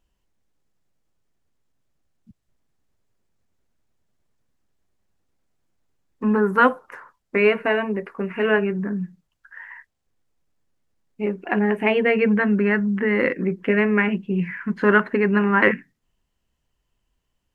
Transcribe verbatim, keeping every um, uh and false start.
بالظبط. فهي فعلا بتكون حلوة جدا. طيب، انا سعيدة جدا بجد بالكلام معاكي. اتشرفت جدا بمعرفتك.